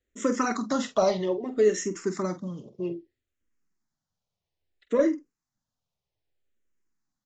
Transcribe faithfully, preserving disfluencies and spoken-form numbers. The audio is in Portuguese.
Foi falar com teus pais, né? Alguma coisa assim, tu foi falar com, com... Foi?